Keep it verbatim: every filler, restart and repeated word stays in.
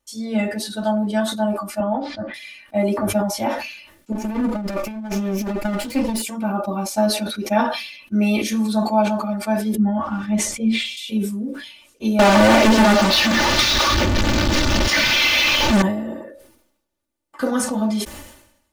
euh, que ce soit dans l'audience ou dans les conférences, euh, les conférencières. Vous pouvez me contacter, moi je, je réponds à toutes les questions par rapport à ça sur Twitter, mais je vous encourage encore une fois vivement à rester chez vous et, euh, et faire attention. Euh, comment est-ce qu'on rend